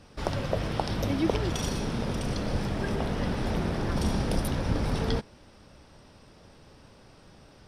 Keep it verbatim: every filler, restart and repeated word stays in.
Et du coup,